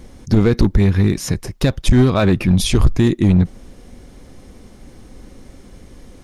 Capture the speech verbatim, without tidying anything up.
devait opérer cette capture avec une sûreté et une